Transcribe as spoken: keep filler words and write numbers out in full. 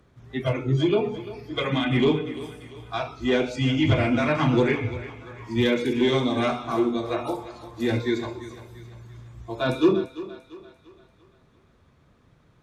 এবার বুঝিল এবার মানিল আর জিআরসি এবার আন্ডারা কাম করে জিআরসি লিও নরা তালুকাত রাখো জিআরসি সাপোর্ট কথা